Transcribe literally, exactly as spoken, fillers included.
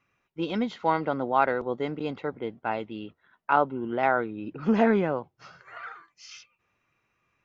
The image formed on the water will then be interpreted by the albulario